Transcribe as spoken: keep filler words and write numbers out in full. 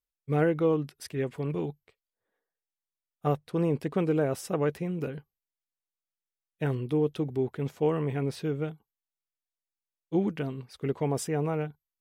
Marigold skrev på en bok. Att hon inte kunde läsa var ett hinder. Ändå tog boken form i hennes huvud. Orden skulle komma senare,